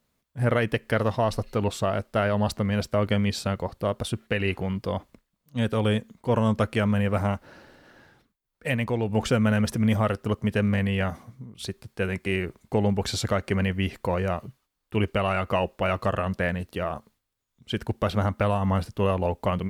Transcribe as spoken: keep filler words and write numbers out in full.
herra itse kertoi haastattelussa, että ei omasta mielestä oikein missään kohtaa päässyt pelikuntoon. Että oli koronan takia meni vähän ennen Kolumbukseen menemistä meni harjoittelut, miten meni, ja sitten tietenkin Kolumbuksessa kaikki meni vihkoon, ja tuli pelaajakauppaa ja karanteenit, ja sitten kun pääsi vähän pelaamaan, niin sitten tulee loukkaantumisia.